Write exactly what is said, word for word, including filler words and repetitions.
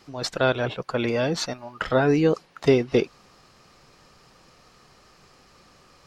Muestra a las localidades en un radio de de